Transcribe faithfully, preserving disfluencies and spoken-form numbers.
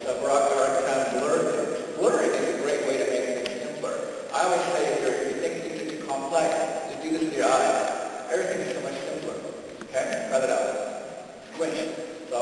The rock art kind of blurred. Blurring is a great way to make things simpler. I always say if, you're, if you think things are too complex, just do this with your eyes. Everything is so much simpler. Okay? Try that out. Squinch.